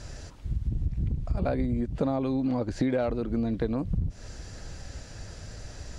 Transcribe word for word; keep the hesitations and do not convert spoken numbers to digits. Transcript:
అలాగే ఈ విత్తనాలు మాకు సీడ్ ఆడ దొరికిందంటేను